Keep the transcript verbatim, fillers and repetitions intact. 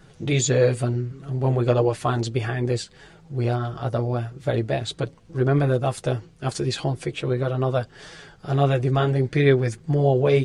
deserve, and, and when we got our fans behind us, we are at our very best. But remember that after after this home fixture, we got another another demanding period with more away